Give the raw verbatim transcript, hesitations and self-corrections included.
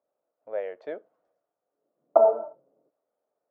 Layer two.